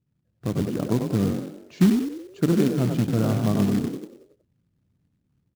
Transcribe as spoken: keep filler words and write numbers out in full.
بابا جواب داد چی؟ چرا بهت همچین کار احمقانه‌ای؟